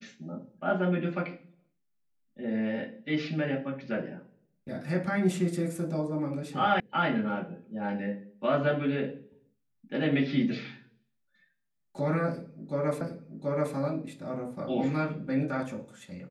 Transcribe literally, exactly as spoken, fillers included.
açısından. Bazen böyle ufak e, değişimler yapmak güzel ya. Ya hep aynı şey çekse de o zaman da şey. A- Aynen abi. Yani bazen böyle denemek iyidir. Gora, Gora, fa- Gora falan işte Arafa. O Onlar beni daha çok şey yapıyor.